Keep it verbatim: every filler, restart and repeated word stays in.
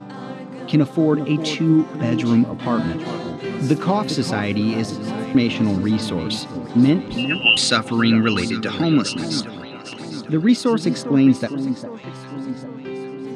can afford a two-bedroom apartment. The Cough Society is an informational resource meant for suffering related to homelessness. The resource explains that